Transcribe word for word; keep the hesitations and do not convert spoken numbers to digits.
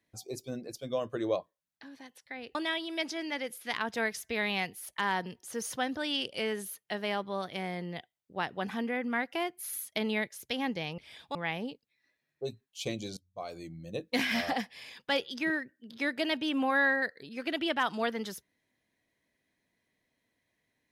it's, it's been it's been going pretty well. Oh, that's great. Well, now you mentioned that it's the outdoor experience. Um, so Swimply is available in what, one hundred markets, and you're expanding, right? It changes by the minute. Uh, but you're you're going to be more, you're going to be about more than just